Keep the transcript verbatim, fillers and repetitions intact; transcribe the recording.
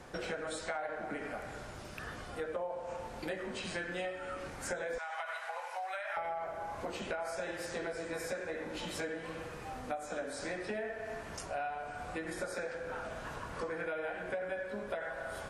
Černošská republika. Je to nejchudší země celé západní polokoule a počítá se jistě mezi deset nejchudších zemí na celém světě. Kdybyste se to vyhledali na internetu, tak